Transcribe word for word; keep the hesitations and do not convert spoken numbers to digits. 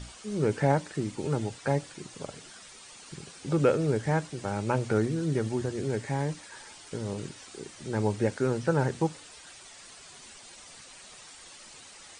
Người khác thì cũng là một cách, gọi giúp đỡ người khác và mang tới niềm vui cho những người khác, ờ, là một việc rất là hạnh phúc.